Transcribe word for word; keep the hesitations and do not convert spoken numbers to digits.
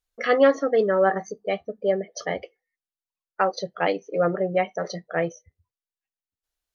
Cangen sylfaenol ar astudiaeth o geometreg algebraidd yw amrywiaeth algebraidd.